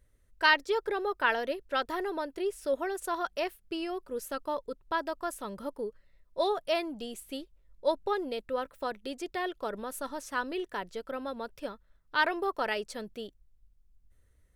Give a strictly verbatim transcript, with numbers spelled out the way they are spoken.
କାର୍ଯ୍ୟକ୍ରମ କାଳରେ ପ୍ରଧାନମନ୍ତ୍ରୀ ଷୋହଳଶହ ଏଫ୍.ପି.ଓ. କୃଷକ ଉତ୍ପାଦକ ସଂଘକୁ ଓ.ଏନ୍.ଡି.ସି. ଓପନ୍ ନେଟୱର୍କ ଫର୍ ଡିଜିଟାଲ୍ କର୍ମ ସହ ସାମିଲ କାର୍ଯ୍ୟକ୍ରମ ମଧ୍ୟ ଆରମ୍ଭ କରାଇଛନ୍ତି ।